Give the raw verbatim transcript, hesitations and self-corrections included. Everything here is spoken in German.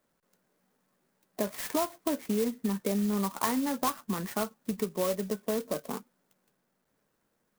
Das Schloss verfiel, nachdem nur noch eine Wachmannschaft die Gebäude bevölkerte.